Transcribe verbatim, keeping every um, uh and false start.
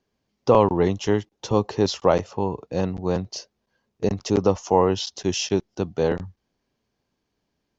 The ranger took his rifle and went into the forest to shoot the bear.